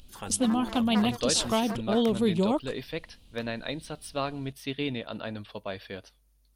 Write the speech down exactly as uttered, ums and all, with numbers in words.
Is the mark on my neck described all over York? Doppler-Effekt, wenn ein Einsatzwagen mit Sirene an einem vorbeifährt.